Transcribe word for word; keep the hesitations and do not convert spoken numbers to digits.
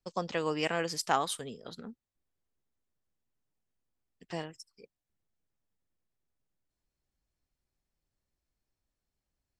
contra el gobierno de los Estados Unidos, ¿no? Pero, sí.